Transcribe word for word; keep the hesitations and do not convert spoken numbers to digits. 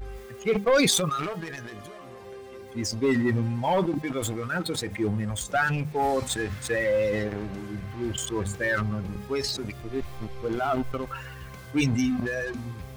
che poi sono all'ordine del giorno, perché ti svegli in un modo piuttosto che un altro, sei più o meno stanco, c'è, c'è il flusso esterno di questo, di quello, di quell'altro, quindi eh,